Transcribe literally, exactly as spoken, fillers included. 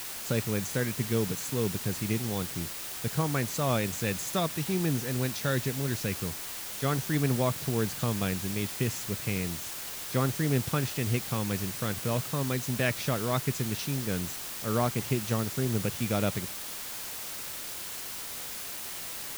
Scytho had started to go but slow because he didn't want to. The Combine saw and said, "Stop the humans," and went charge at Motorcycle. John Freeman walked towards Combines and made fists with hands. John Freeman punched and hit Combines in front, but all Combines in back shot rockets and machine guns. A rocket hit John Freeman, but he got up and